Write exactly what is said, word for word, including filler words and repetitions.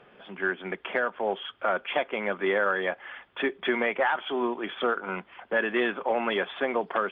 passengers and the careful uh, checking of the area to, to make absolutely certain that it is only a single person